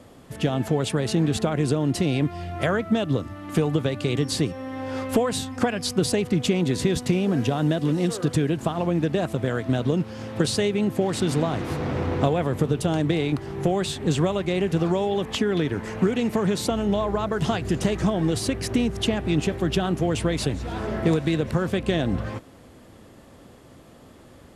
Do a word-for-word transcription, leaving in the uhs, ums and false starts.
John Force Racing to start his own team, Eric Medlin filled the vacated seat. Force credits the safety changes his team and John Medlin instituted following the death of Eric Medlin for saving Force's life. However, for the time being, Force is relegated to the role of cheerleader, rooting for his son-in-law Robert Hight to take home the sixteenth championship for John Force Racing. It would be the perfect end